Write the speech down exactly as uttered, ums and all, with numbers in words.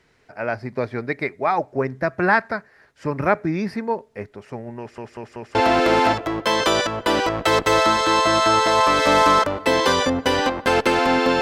a la situación de que, wow, cuenta plata, son rapidísimos, estos son unos osos.